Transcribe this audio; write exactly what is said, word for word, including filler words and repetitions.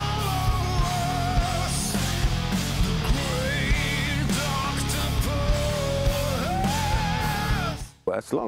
As long